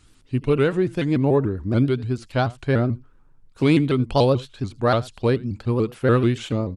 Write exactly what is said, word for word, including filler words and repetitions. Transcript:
He put everything in order, mended his caftan, cleaned and polished his brass plate until it fairly shone.